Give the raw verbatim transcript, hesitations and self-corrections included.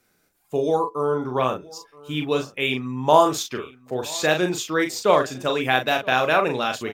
Four earned runs. He was a monster for seven straight starts until he had that bowed outing last week.